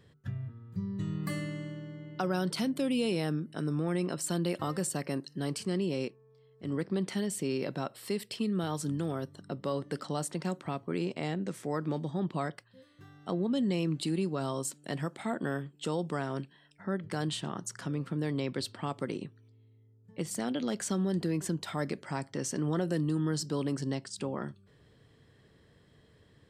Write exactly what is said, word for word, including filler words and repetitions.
Around ten thirty a.m. on the morning of Sunday, August second, nineteen ninety-eight, in Rickman, Tennessee, about fifteen miles north of both the Kolesnikow property and the Ford Mobile Home Park, a woman named Judy Wells and her partner, Joel Brown, heard gunshots coming from their neighbor's property. It sounded like someone doing some target practice in one of the numerous buildings next door.